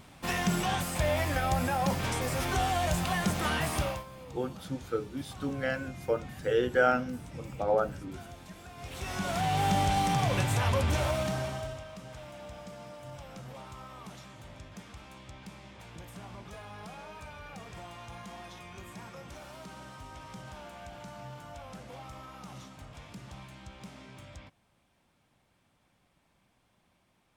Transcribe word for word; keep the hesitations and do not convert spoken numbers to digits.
Und zu Verwüstungen von Feldern und Bauernhöfen.